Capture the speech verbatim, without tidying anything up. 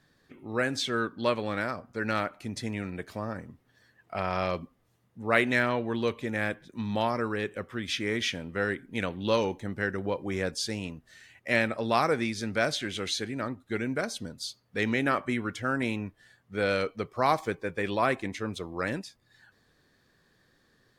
rents are leveling out. They're not continuing to climb. Uh, right now, we're looking at moderate appreciation, very, you know, low compared to what we had seen. And a lot of these investors are sitting on good investments. They may not be returning the the profit that they like in terms of rent,